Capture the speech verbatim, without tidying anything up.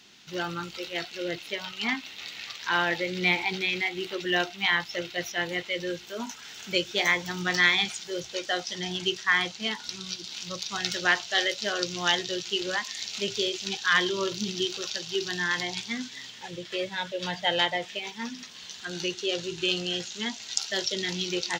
दुआ मांगते कि आप लोग अच्छे होंगे। और नैना जी को ब्लॉग में आप सबका स्वागत है दोस्तों। देखिए आज हम बनाए दोस्तों, तब से नहीं दिखाए थे, वो फ़ोन से बात कर रहे थे और मोबाइल तो ठीक हुआ। देखिए इसमें आलू और भिंडी को सब्ज़ी बना रहे हैं। और देखिए यहाँ पे मसाला रखे हैं हम। देखिए अभी देंगे इसमें, तब से नहीं दिखा